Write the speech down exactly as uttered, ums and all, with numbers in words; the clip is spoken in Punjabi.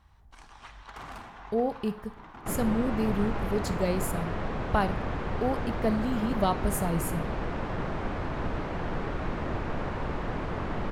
ਉਹ ਇੱਕ ਸਮੂਹ ਦੇ ਰੂਪ ਵਿੱਚ ਗਏ ਸਨ, ਪਰ ਉਹ ਇਕੱਲੀ ਹੀ ਵਾਪਸ ਆਈ ਸੀ।